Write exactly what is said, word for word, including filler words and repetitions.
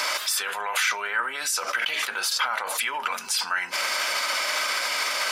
Several offshore areas are protected as part of Fiordland's marine.